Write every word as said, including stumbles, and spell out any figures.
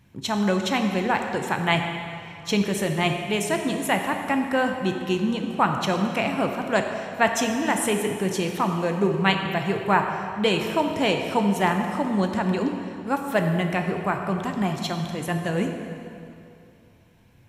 trong đấu tranh với loại tội phạm này. Trên cơ sở này, đề xuất những giải pháp căn cơ bịt kín những khoảng trống kẽ hở pháp luật và chính là xây dựng cơ chế phòng ngừa đủ mạnh và hiệu quả để không thể, không dám, không muốn tham nhũng, góp phần nâng cao hiệu quả công tác này trong thời gian tới.